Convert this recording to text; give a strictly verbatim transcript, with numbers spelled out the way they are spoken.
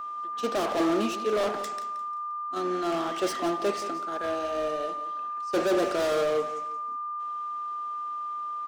implicit a comuniștilor în acest context în care se vede că